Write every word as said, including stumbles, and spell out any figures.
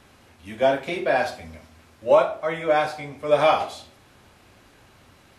You got to keep asking them. What are you asking for the house?